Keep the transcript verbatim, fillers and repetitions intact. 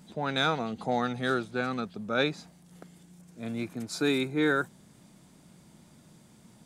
point out on corn here is down at the base, and you can see here